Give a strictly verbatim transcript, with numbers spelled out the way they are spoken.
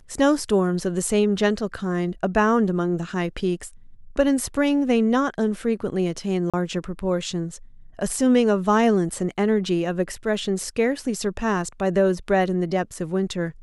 Snowstorms of the same gentle kind abound among the high peaks, but in spring they not unfrequently attain larger proportions, assuming a violence and energy of expression scarcely surpassed by those bred in the depths of winter.